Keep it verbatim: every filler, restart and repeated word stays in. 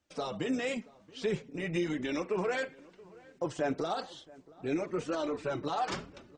Sta binnen, zich niet die de auto vooruit. Op zijn plaats. De auto staat op zijn plaats.